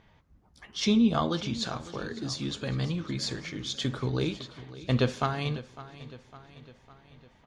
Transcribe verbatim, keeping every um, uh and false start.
Genealogy software is used by many researchers to collate and define